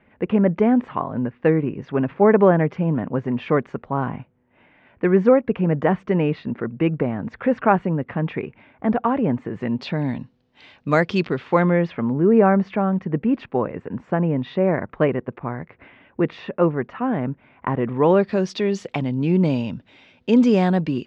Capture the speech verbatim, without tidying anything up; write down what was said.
became a dance hall in the thirties when affordable entertainment was in short supply. The resort became a destination for big bands crisscrossing the country and audiences in turn. Marquee performers from Louis Armstrong to the Beach Boys and Sonny and Cher played at the park, which over time added roller coasters and a new name, Indiana Beach.